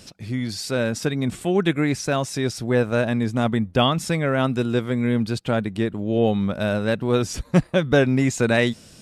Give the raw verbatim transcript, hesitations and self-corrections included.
who's uh, sitting in four degrees Celsius weather and has now been dancing around the living room just trying to get warm. Uh, that was Bernice. And hey,